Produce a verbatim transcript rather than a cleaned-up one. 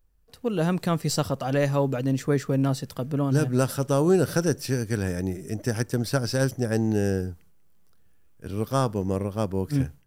ولا هم كان في سخط عليها وبعدين شوي شوي الناس يتقبلونها؟ لا بلا خطاوين أخذت شكلها يعني. أنت حتى مساء سألتني عن الرقابة ما الرقابة وقتها.